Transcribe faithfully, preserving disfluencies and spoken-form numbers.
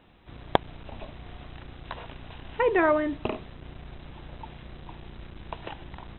Hi, Darwin.